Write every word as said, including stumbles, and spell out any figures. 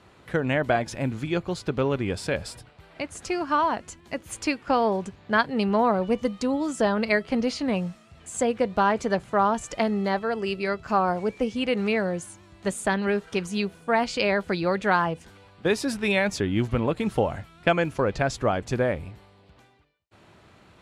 curtain airbags, and vehicle stability assist. It's too hot. It's too cold. Not anymore with the dual zone air conditioning. Say goodbye to the frost and never leave your car with the heated mirrors. The sunroof gives you fresh air for your drive. This is the answer you've been looking for. Come in for a test drive today.